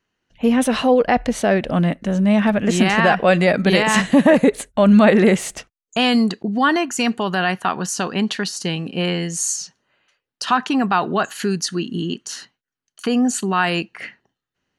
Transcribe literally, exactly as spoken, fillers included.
He has a whole episode on it, doesn't he? I haven't listened yeah. to that one yet, but yeah. it's it's on my list. And one example that I thought was so interesting is talking about what foods we eat. Things like